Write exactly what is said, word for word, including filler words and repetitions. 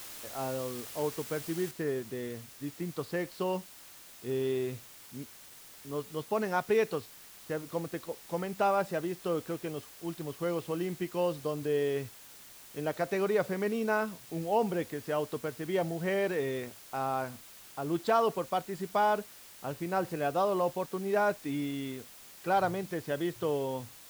al autopercibirse de distinto sexo, eh, nos, nos ponen aprietos. Como te comentaba, se ha visto, creo que en los últimos Juegos Olímpicos, donde en la categoría femenina, un hombre que se autopercibía mujer eh, ha, ha luchado por participar, al final se le ha dado la oportunidad y claramente se ha visto